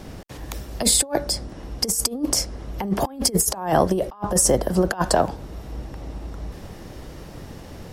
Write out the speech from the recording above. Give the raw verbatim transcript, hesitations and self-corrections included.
A short, distinct, and pointed style the opposite of legato.